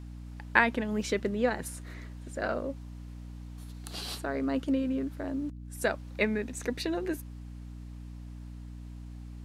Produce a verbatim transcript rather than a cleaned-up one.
I can only ship in the U S. So, sorry my Canadian friends. So, in the description of this